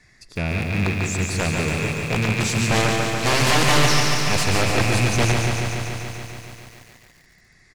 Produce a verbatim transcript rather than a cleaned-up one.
Yani bin dokuz yüz seksen dört. Onun dışında mesela bizim çocuk